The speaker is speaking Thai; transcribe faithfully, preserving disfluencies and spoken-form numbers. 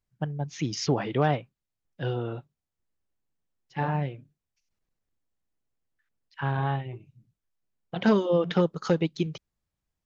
มันมันสีสวยด้วยเออใช่ใช่แล้วเธอเธอเคยไปกิน